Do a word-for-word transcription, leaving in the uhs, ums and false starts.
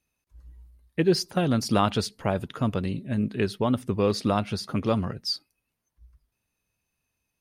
It is Thailand's largest private company and is one of the world's largest conglomerates.